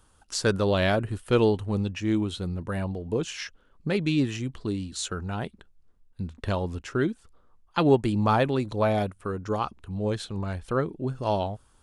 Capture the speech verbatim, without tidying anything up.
said the lad who fiddled when the Jew was in the bramble bush. "May be as you please, Sir Knight. And to tell the truth, I will be mightily glad for a drop to moisten my throat withal."